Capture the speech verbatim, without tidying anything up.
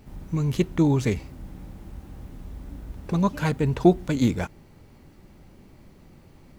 มึงคิดดูสิมันก็กลายเป็นทุกข์ไปอีกอะ